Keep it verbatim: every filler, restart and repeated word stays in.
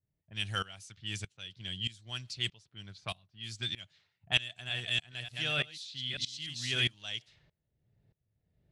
And in her recipes, it's like, you know, use one tablespoon of salt. Use the, you know, and and I and I feel like she she really liked